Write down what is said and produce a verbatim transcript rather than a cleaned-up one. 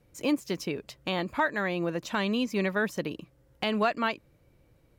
Institute and partnering with a Chinese university, and what might